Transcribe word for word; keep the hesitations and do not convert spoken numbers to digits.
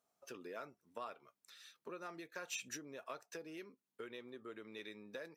hatırlayan var mı? Buradan birkaç cümle aktarayım. Önemli bölümlerinden